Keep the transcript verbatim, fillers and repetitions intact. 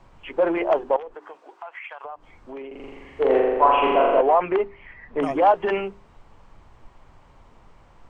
چې بروي از باور دکم کو اف شراب و ماشي دوام به یادن